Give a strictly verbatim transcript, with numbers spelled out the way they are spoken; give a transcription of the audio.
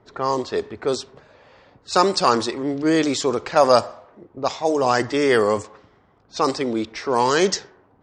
can't it? Because sometimes it can really sort of cover the whole idea of something we tried